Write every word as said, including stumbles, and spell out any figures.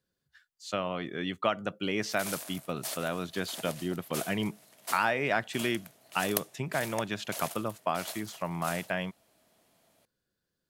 So you've got the place and the people. So that was just uh, beautiful. I mean, I actually, I think I know just a couple of Parsis from my time